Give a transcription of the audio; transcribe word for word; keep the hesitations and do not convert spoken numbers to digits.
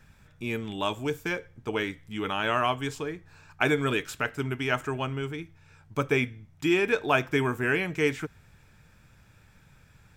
in love with it, the way you and I are, obviously. I didn't really expect them to be after one movie, but they did, like, they were very engaged with